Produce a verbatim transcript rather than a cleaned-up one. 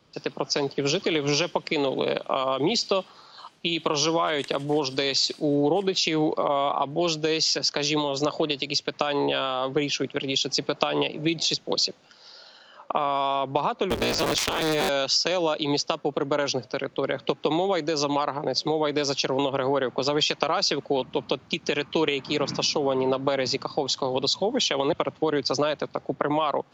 десять відсотків жителів вже покинули місто і проживають або ж десь у родичів, або ж десь, скажімо, знаходять якісь питання, вирішують, вірніше, ці питання в інший спосіб. Багато людей залишає села і міста по прибережних територіях. Тобто мова йде за Марганець, мова йде за Червоногригорівку, за Вище-Тарасівку. Тобто ті території, які розташовані на березі Каховського водосховища, вони перетворюються, знаєте, в таку примару.